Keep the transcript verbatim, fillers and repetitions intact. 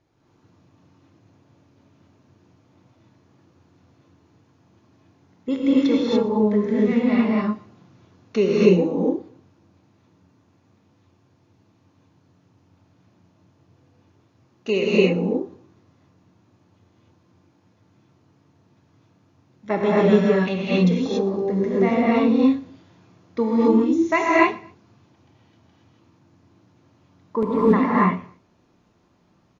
Viết tiếp cho cô từ thứ hai nào. Kiểu. Kiểu. Và bây giờ, bây giờ em viết cho cô từ thứ ba đây nhé. Túi xách. Cô nhắc lại.